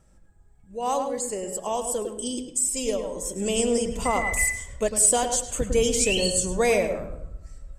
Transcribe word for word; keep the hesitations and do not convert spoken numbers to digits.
Walruses also eat seals, mainly pups, but such predation is rare.